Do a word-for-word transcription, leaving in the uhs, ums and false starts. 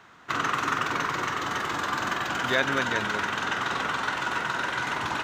Genuine, genuine.